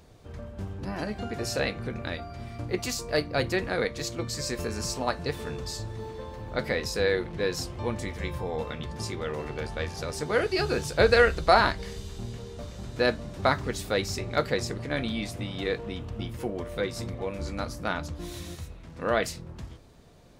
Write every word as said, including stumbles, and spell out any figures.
Nah, they could be the same, couldn't they? It just, I, I don't know, it just looks as if there's a slight difference. Okay, so there's one, two, three, four, and you can see where all of those lasers are. So where are the others? Oh, they're at the back. They're backwards facing. Okay, so we can only use the, uh, the, the forward facing ones, and that's that. Right.